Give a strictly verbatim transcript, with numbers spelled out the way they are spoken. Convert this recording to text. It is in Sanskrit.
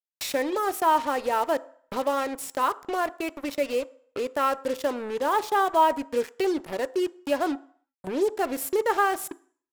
षण्मासाः यावत् भवान् स्टाक् मार्केट् विषये एतादृशं निराशावादिदृष्टिं धरतीत्यहं अनेकविस्मितः अस्मि।